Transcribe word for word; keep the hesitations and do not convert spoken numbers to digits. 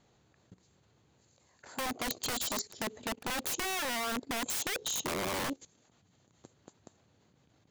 фантастические приключения для всей семьи